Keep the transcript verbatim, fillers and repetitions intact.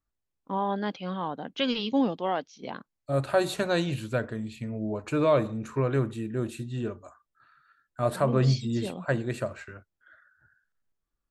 哦，那挺好的。这个一共有多少集啊？呃，它现在一直在更新，我知道已经出了六季、六七季了吧，然后差不多六一集七季了。快一个小时。